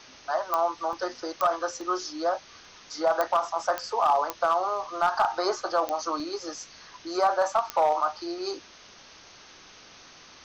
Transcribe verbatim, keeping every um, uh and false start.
né, não, não ter feito ainda a cirurgia de adequação sexual. Então, na cabeça de alguns juízes, ia dessa forma, que